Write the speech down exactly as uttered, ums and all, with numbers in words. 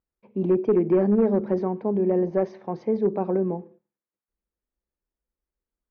Il était le dernier représentant de l'Alsace française au Parlement.